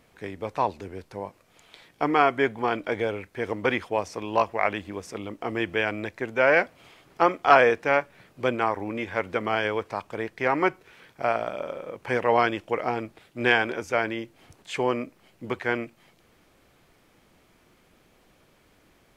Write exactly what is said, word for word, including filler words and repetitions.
کەی بەتاڵ دەبێتەوە. ئەمە بێگومان ئەگەر پێغەمبەری خوا صلی الله عليه وسلم ئەمەی بەیان نەکردایە، ئەم ئاەتە بە ناڕوونی هەردەمایەوە تا قەرەی قیامەت پەیڕەوانی قورئان نەیان ئەزانی چۆن بکەن